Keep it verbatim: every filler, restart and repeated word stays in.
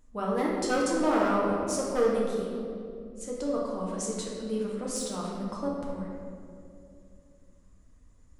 Well then, till tomorrow, Sokolniki, said Dólokhov as he took leave of Rostov in the club porn.